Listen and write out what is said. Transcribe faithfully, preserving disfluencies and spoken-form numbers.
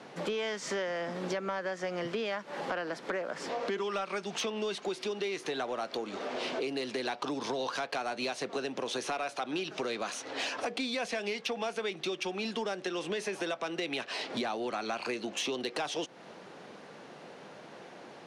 diez eh, llamadas en el día para las pruebas. Pero la reducción no es cuestión de este laboratorio. En el de la Cruz Roja cada día se pueden procesar hasta mil pruebas. Aquí ya se han hecho más de veintiocho mil durante los meses de la pandemia y ahora la reducción de casos